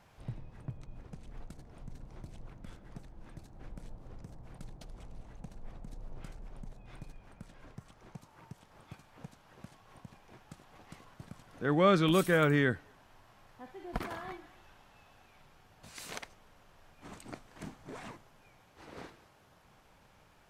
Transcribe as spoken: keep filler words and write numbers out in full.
There was a lookout here. That's a good sign.